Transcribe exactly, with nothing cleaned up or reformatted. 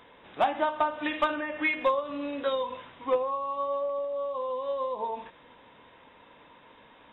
Rise up and sleep and make we bundle roll.